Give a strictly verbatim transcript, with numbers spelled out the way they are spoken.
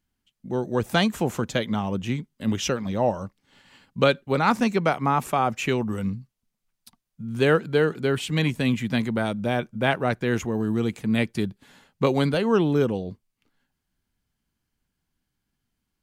we're, we're thankful for technology, and we certainly are. But when I think about my five children, there there there's many things you think about. That that right there is where we're really connected. But when they were little,